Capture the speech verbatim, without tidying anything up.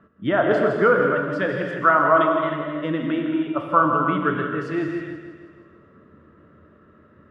Yeah, this was good. Like you said, it hits the ground running, and, and it made me a firm believer that this is